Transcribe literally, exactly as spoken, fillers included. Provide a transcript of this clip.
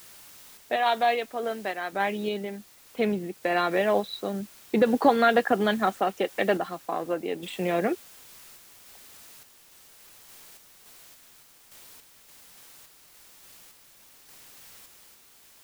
Beraber yapalım, beraber yiyelim, temizlik beraber olsun. Bir de bu konularda kadınların hassasiyetleri de daha fazla diye düşünüyorum.